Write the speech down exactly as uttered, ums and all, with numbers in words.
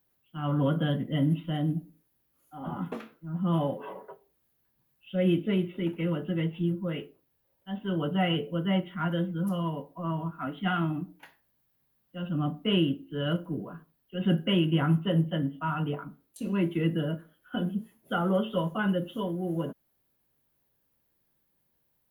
保罗的人生啊、呃，然后所以这一次给我这个机会，但是我在我在查的时候，哦，好像叫什么背折骨啊，就是背梁阵阵发凉，因为觉得很扫罗所犯的错误，我